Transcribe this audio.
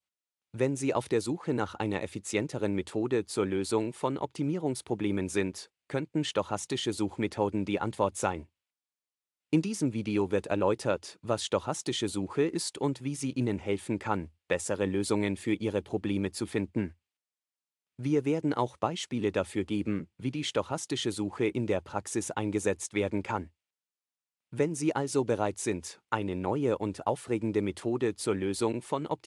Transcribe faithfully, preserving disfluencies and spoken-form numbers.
Wenn Sie auf der Suche nach einer effizienteren Methode zur Lösung von Optimierungsproblemen sind, könnten stochastische Suchmethoden die Antwort sein. In diesem Video wird erläutert, was stochastische Suche ist und wie sie Ihnen helfen kann, bessere Lösungen für Ihre Probleme zu finden. Wir werden auch Beispiele dafür geben, wie die stochastische Suche in der Praxis eingesetzt werden kann. Wenn Sie also bereit sind, eine neue und aufregende Methode zur Lösung von Optimierungsproblemen